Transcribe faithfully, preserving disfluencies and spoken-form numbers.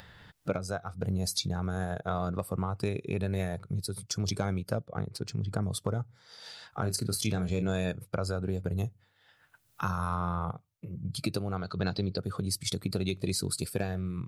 v Praze a v Brně střídáme dva formáty. Jeden je něco, čemu říkáme meetup a něco, čemu říkáme hospoda. A vždycky to střídáme, že jedno je v Praze a druhé je v Brně. A díky tomu nám jakoby na ty meetupy chodí spíš takový lidi, kteří jsou z těch firem,